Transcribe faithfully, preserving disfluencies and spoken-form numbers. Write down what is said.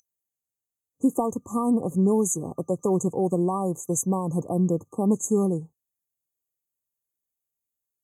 He felt a pang of nausea at the thought of all the lives this man had ended prematurely.